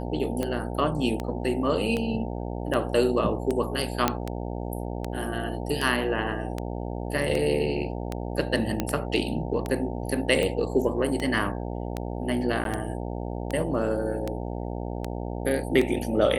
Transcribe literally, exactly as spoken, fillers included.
ví dụ như là có nhiều công ty mới đầu tư vào khu vực đó hay không. À, thứ hai là cái cái tình hình phát triển của kinh kinh tế của khu vực đó như thế nào. Nên là nếu mà điều kiện thuận lợi